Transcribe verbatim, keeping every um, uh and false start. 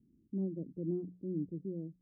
Margaret did not seem to hear.